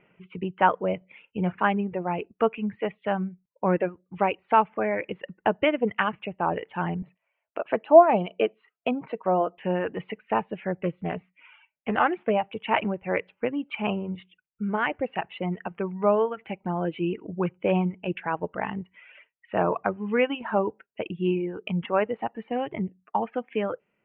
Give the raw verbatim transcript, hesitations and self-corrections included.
to be dealt with. You know, finding the right booking system or the right software is a bit of an afterthought at times. But for Torin, it's integral to the success of her business. And honestly, after chatting with her, it's really changed my perception of the role of technology within a travel brand. So I really hope that you enjoy this episode and also feel